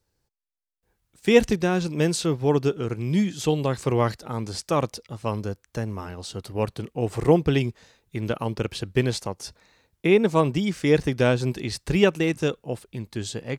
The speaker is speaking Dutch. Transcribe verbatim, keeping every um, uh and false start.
veertigduizend mensen worden er nu zondag verwacht aan de start van de tien miles. Het wordt een overrompeling in de Antwerpse binnenstad. Een van die veertigduizend is triatlete of intussen